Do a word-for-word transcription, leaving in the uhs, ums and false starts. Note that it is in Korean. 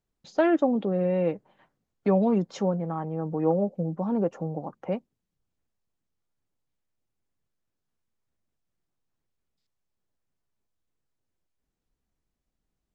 몇 살 정도에 영어 유치원이나 아니면 뭐 영어 공부하는 게 좋은 것 같아?